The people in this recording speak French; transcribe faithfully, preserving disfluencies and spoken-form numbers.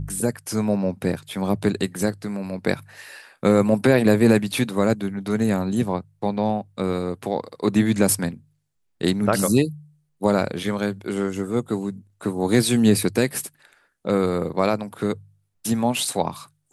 Exactement mon père. Tu me rappelles exactement mon père. Euh, mon père, il avait l'habitude, voilà, de nous donner un livre pendant, euh, pour, au début de la semaine. Et il nous D'accord. disait, voilà, j'aimerais, je, je veux que vous, que vous résumiez ce texte, euh, voilà, donc, euh, dimanche soir.